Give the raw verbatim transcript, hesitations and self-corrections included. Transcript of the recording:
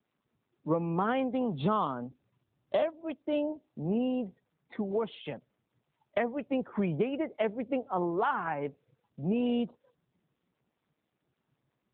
reminding John, everything needs to worship. Everything created, everything alive needs